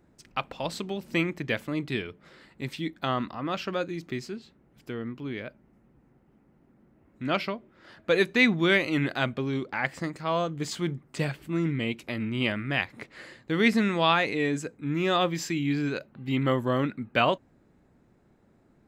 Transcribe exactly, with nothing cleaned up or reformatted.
a possible thing to definitely do. If you, um, I'm not sure about these pieces, if they're in blue yet. I'm not sure. But if they were in a blue accent color, this would definitely make a Nia mech. The reason why is Nia obviously uses the maroon belt.